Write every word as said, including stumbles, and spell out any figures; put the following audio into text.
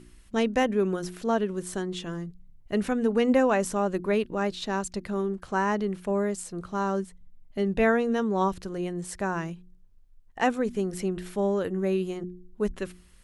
My bedroom was flooded with sunshine, and from the window I saw the great white Shasta cone clad in forests and clouds and bearing them loftily in the sky. Everything seemed full and radiant with the